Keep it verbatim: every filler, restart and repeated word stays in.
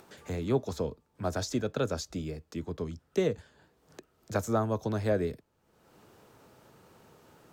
えー、ようこそ、まあ、ザシティだったらザシティへっていうことを言って、雑談はこの部屋で